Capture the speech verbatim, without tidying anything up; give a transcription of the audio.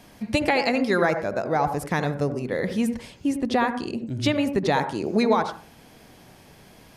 I think I, I think you're right though that Ralph is kind of the leader. He's he's the Jackie. Mm-hmm. Jimmy's the Jackie. We watch